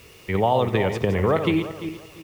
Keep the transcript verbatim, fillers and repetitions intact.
The Lawler, the outstanding rookie.